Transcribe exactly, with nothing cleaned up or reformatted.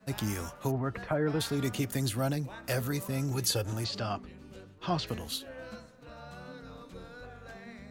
like you, who work tirelessly to keep things running, everything would suddenly stop. Hospitals,